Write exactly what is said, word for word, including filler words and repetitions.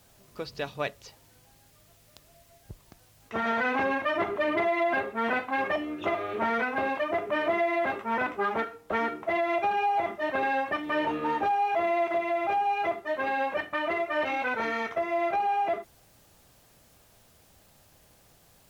Costerwet.